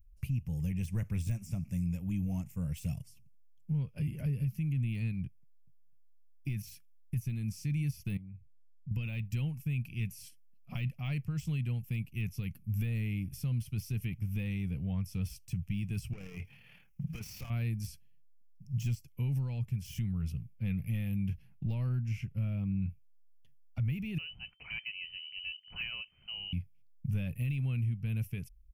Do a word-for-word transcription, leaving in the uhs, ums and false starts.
people. They just represent something that we want for ourselves. Well, I, I think in the end, it's it's an insidious thing, but I don't think it's. I I personally don't think it's like they, some specific they that wants us to be this way. Besides just overall consumerism and and large, um, maybe it, that anyone who benefits